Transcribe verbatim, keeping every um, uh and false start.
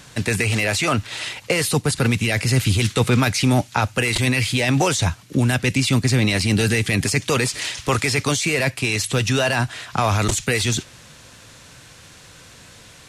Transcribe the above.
de generación. Esto pues permitirá que se fije el tope máximo a precio de energía en bolsa, una petición que se venía haciendo desde diferentes sectores porque se considera que esto ayudará a bajar los precios